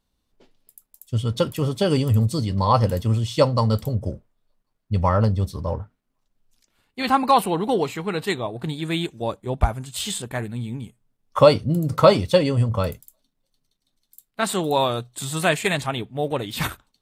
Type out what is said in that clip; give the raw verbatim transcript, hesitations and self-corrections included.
就是这就是这个英雄自己拿起来就是相当的痛苦，你玩了你就知道了。因为他们告诉我，如果我学会了这个，我跟你一 v 一，我有百分之七十的概率能赢你。可以，嗯，可以，这个英雄可以。但是我只是在训练场里摸过了一下。